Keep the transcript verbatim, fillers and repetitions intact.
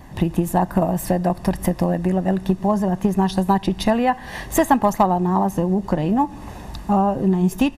pritisak, sve doktorce, to je bilo veliki poziv, a ti znaš šta znači ćelija. Sve sam poslala nalaze u Ukrajinu na institut.